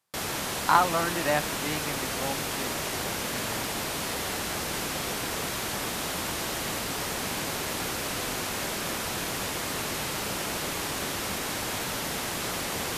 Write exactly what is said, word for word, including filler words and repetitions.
I learned it after being in the Golden Gate.